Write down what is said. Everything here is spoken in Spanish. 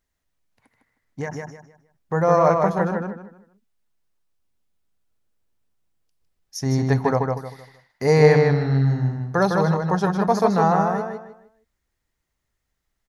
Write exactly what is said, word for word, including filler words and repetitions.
Ya. Pero al parecer, sí, te juro. Em, pero eso, bueno, por suerte no pasó nada.